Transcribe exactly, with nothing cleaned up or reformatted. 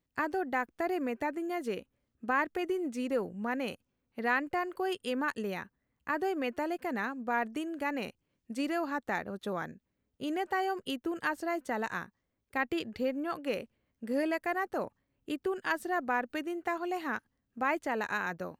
ᱟᱫᱚ ᱰᱟᱠᱛᱟᱨᱮ ᱢᱮᱛᱟᱫᱤᱧᱟᱹ ᱡᱮ ᱵᱟᱨᱯᱮ ᱫᱤᱱ ᱡᱤᱨᱟᱹᱣ ᱢᱟᱱᱮ ᱨᱟᱱᱴᱟᱱ ᱠᱚᱭ ᱮᱢᱟᱜ ᱞᱮᱭᱟ ᱟᱫᱚᱭ ᱢᱮᱛᱟᱞᱮ ᱠᱟᱱᱟ ᱵᱟᱨᱫᱤᱱ ᱜᱟᱱᱮ ᱡᱤᱨᱟᱹᱣ ᱦᱟᱛᱟᱲ ᱚᱪᱚᱣᱟᱱ ᱤᱱᱟᱹ ᱛᱟᱭᱚᱢ ᱤᱛᱩᱱ ᱟᱥᱲᱟᱭ ᱪᱟᱞᱟᱜᱼᱟ ᱠᱟᱴᱤᱪ ᱰᱷᱮᱨ ᱧᱚᱜ ᱜᱮ ᱜᱷᱟᱹᱞ ᱟᱠᱟᱱᱟ ᱛᱚ ᱤᱛᱩᱱ ᱟᱥᱲᱟ ᱵᱟᱨᱯᱮ ᱫᱤᱱ ᱛᱟᱦᱞᱮ ᱦᱟᱜ ᱵᱟᱭ ᱪᱟᱞᱟᱜᱼᱟ ᱟᱫᱚ